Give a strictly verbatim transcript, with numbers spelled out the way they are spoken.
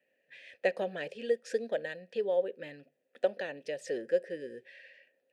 แต่ความหมายที่ลึกซึ้งกว่านั้นที่ Walt Whitman ต้องการจะสื่อก็คือ